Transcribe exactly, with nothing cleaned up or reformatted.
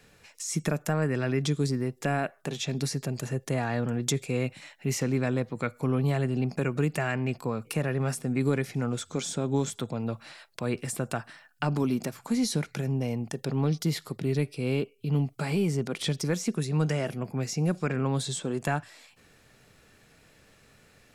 Si trattava della legge cosiddetta trecentosettantasette A, una legge che risaliva all'epoca coloniale dell'impero britannico, che era rimasta in vigore fino allo scorso agosto, quando poi è stata abolita. Fu quasi sorprendente per molti scoprire che in un paese per certi versi così moderno come Singapore l'omosessualità